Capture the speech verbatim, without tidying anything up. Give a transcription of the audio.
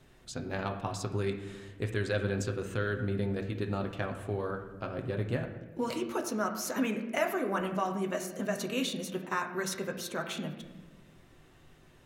And now possibly if there's evidence of a third meeting that he did not account for uh, yet again. Well, he puts him up. I mean, everyone involved in the invest- investigation is sort of at risk of obstruction of